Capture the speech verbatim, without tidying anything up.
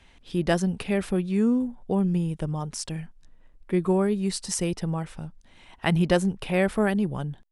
"He doesn't care for you or me, the monster," Grigori used to say to Marfa, "and he doesn't care for anyone.